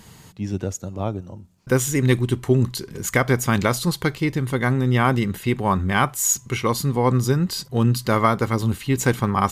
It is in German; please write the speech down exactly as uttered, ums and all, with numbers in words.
diese das dann wahrgenommen? Das ist eben der gute Punkt. Es gab ja zwei Entlastungspakete im vergangenen Jahr, die im Februar und März beschlossen worden sind. Und da war, da war so eine Vielzahl von Maßnahmen